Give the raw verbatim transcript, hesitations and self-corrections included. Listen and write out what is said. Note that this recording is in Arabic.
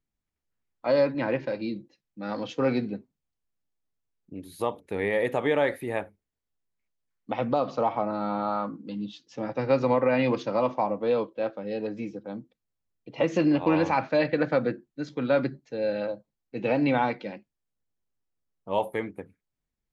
ايوه يا ابني عارفها اكيد، ما مشهوره جدا. بالظبط، هي ايه؟ طب ايه رايك فيها؟ بحبها بصراحه، انا يعني سمعتها كذا مره يعني، وبشغلها في عربيه وبتاع، فهي لذيذه فاهم. بتحس ان كل الناس اه. عارفاها كده، فالناس كلها بت بتغني معاك يعني. اه فهمتك.